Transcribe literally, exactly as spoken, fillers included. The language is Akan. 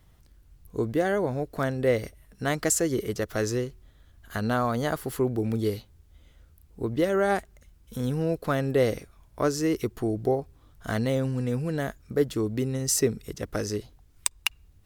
Obiara wɔ ho kwan dɛ n'ankasa yɛ agyapadze anaa ɔnyɛ afofor bɔ mu yɛ. Obiara nnyi ho kwan dɛ ɔdze epow bɔ anaa ehunahuna bɛgye obi ne nsamu agyapadze.